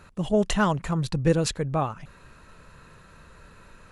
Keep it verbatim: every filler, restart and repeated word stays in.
The whole town comes to bid us goodbye.